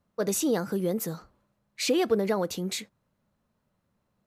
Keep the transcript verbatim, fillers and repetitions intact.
我的信仰和原则，谁也不能让我停止。